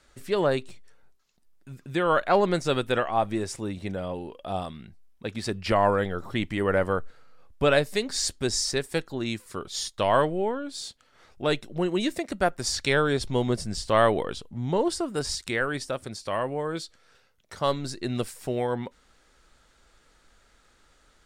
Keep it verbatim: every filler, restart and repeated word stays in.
I feel like there are elements of it that are obviously, you know, um, like you said, jarring or creepy or whatever. But I think specifically for Star Wars, like when when you think about the scariest moments in Star Wars, most of the scary stuff in Star Wars comes in the form